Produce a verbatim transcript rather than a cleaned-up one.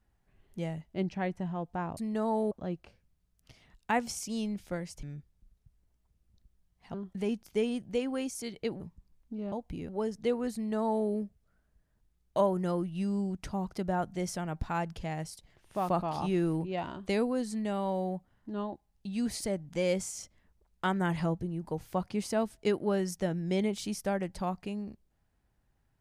Yeah. And try to help out. No, like, I've seen first. Help. They they they wasted it. Yeah. Help you was there was no. Oh no, you talked about this on a podcast. Fuck, Fuck off. you. Yeah. There was no. No. You said this. I'm not helping you. Go fuck yourself. It was the minute she started talking.